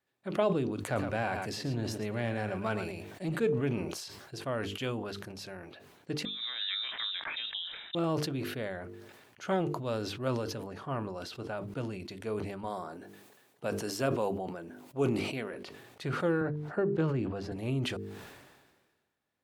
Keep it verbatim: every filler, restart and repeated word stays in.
and probably would come back as soon as they ran out of money, and good riddance as far as Joe was concerned. The two... Well, to be fair, Trunk was relatively harmless without Billy to goad him on, but the Zebo woman wouldn't hear it. To her, her Billy was an angel.